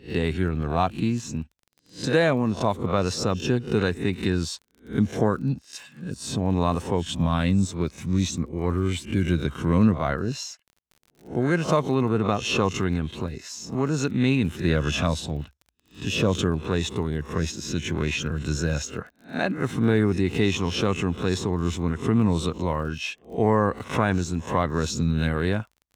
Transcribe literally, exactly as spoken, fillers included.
here in the Rockies. And today I want to talk about a subject that I think is important. It's on a lot of folks' minds with recent orders due to the coronavirus. Well, we're going to talk a little bit about sheltering in place. What does it mean for the average household to shelter in place during a crisis situation or a disaster? And we're familiar with the occasional shelter in place orders when a criminal is at large or a crime is in progress in an area.